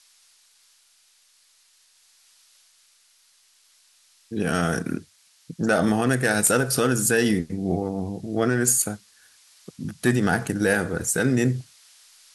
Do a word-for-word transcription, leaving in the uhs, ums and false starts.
يعني لا، ما هو انا كده هسألك سؤال ازاي و... وانا لسه ببتدي معاك اللعبة، اسألني انت.